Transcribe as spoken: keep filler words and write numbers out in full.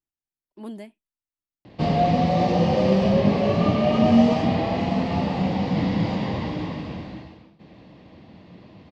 뭔데?